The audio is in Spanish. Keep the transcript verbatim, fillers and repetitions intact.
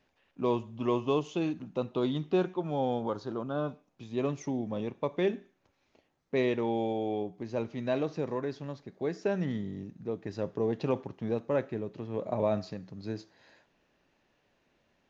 Los, los dos, eh, tanto Inter como Barcelona, pues, dieron su mayor papel, pero pues al final los errores son los que cuestan y lo que se aprovecha la oportunidad para que el otro so- avance. Entonces,